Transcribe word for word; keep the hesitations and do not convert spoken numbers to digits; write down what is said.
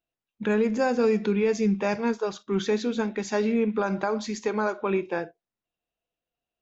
Realitza les auditories internes dels processos en què s'hagi d'implantar un sistema de qualitat.